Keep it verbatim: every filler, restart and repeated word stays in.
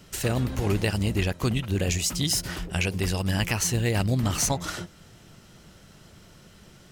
Ferme pour le dernier, déjà connu de la justice, un jeune désormais incarcéré à Mont-de-Marsan.